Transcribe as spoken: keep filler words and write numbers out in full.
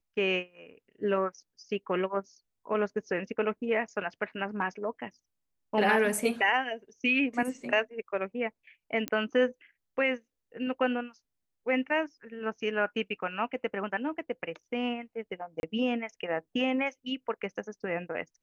que los psicólogos o los que estudian psicología son las personas más locas o más Claro, sí. necesitadas, sí, Sí, más sí, sí. necesitadas de psicología. Entonces, pues no- cuando nos encuentras lo, sí, lo típico, ¿no? Que te preguntan, no, que te presentes, de dónde vienes, qué edad tienes y por qué estás estudiando esto.